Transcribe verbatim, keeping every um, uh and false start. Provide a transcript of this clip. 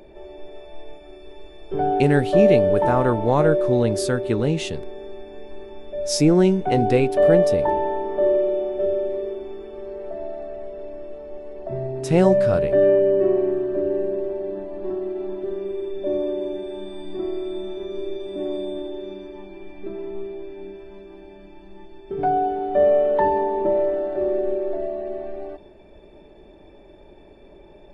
Inner heating with outer water cooling circulation. Sealing and date printing. Tail cutting.